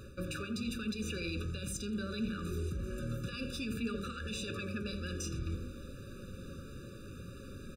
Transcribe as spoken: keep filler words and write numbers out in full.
of twenty twenty-three Best in Building Health. Thank you for your partnership and commitment.